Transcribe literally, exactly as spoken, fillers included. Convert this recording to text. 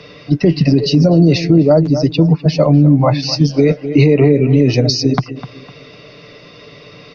Igitekerezo cyiza abanyeshuri bagize cyo gufasha umwe mu basizwe iheruheru n'iyo Jenoside.